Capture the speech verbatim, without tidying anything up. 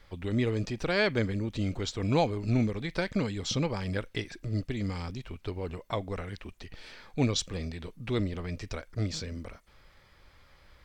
duemilaventitré, benvenuti in questo nuovo numero di Tecno. Io sono Weiner e prima di tutto voglio augurare a tutti uno splendido duemilaventitré, mi sembra.